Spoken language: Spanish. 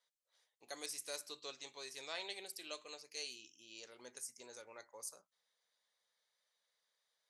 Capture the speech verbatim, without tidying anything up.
En cambio, si estás tú todo el tiempo diciendo, ay, no, yo no estoy loco, no sé qué, y, y realmente sí tienes alguna cosa.